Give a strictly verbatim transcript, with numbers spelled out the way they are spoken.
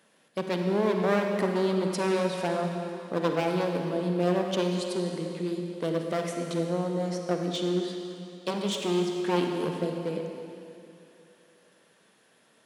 If a new or more convenient material is found, or the value of the money metal changes to a degree that affects the generalness of its use, industry is greatly affected.